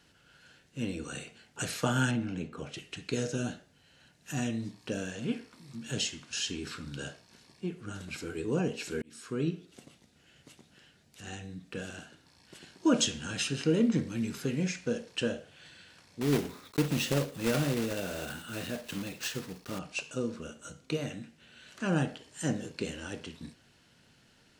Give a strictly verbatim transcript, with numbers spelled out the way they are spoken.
Anyway, I finally got it together, and uh, it, as you can see from the, it runs very well. It's very free, and uh, well, it's a nice little engine when you finish. But uh, oh, goodness help me, I uh, I had to make several parts over again, and I and again I didn't